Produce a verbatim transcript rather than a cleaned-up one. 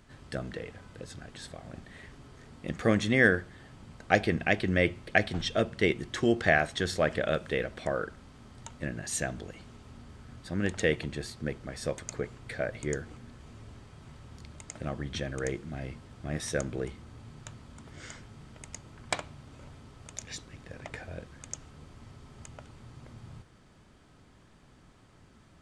dumb data. That's when I just file in. In ProEngineer, I can I can make I can update the toolpath just like I update a part in an assembly. So I'm going to take and just make myself a quick cut here. Then I'll regenerate my my assembly. Just make that a cut.